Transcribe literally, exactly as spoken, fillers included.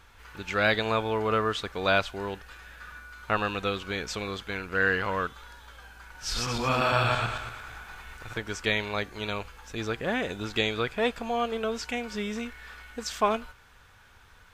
the dragon level or whatever. It's like the last world. I remember those being some of those being very hard. So uh, I think this game, like, you know, so he's like, hey, this game's like, hey, come on, you know, this game's easy, it's fun.